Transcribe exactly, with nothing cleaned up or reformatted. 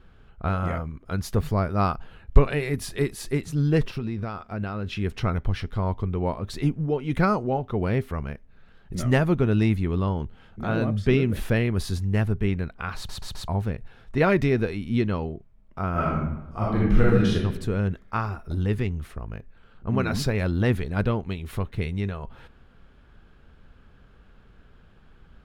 um, yeah. and stuff like that. But it's it's it's literally that analogy of trying to push a cork underwater. Cause it, what you can't walk away from it. It's no. never going to leave you alone. No, and absolutely. Being famous has never been an aspect of it. The idea that, you know, um, I've been privileged enough to earn a living from it. And when mm-hmm. I say a living, I don't mean fucking, you know,